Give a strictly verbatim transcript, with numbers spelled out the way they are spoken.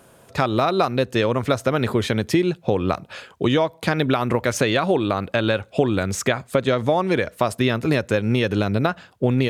kalla landet är och de flesta människor känner till Holland. Och jag kan ibland råka säga Holland eller holländska för att jag är van vid det, fast det egentligen heter Nederländerna och ne-